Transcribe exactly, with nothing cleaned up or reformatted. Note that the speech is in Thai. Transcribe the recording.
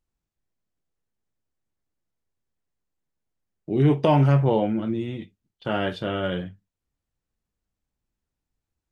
อุ้ยถูกต้องครับผมอันนี้ใช่ใช่